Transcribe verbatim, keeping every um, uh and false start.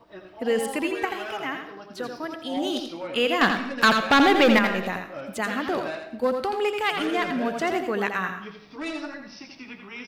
ᱨᱟᱹᱥᱠᱟᱹ ᱨᱤᱧ ᱛᱟᱦᱮᱸ ᱠᱟᱱᱟ ᱡᱚᱠᱷᱚᱱ ᱤᱧᱤᱡ ᱮᱨᱟ ᱟᱯᱯᱟᱢᱮ ᱵᱮᱱᱟᱣ ᱞᱮᱫᱟ, ᱡᱟᱦᱟᱸ ᱫᱚ ᱜᱚᱛᱚᱢ ᱞᱮᱠᱟ ᱤᱧᱟᱹᱜ ᱢᱚᱪᱟᱨᱮ ᱜᱚᱞᱟᱜᱼᱟ᱾